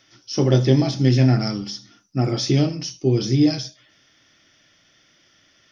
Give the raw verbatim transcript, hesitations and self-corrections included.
sobre temes més generals: narracions, poesies,